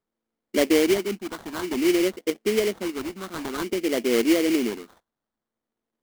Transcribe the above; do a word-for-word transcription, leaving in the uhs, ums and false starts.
La teoría computacional de números estudia los algoritmos relevantes de la teoría de números.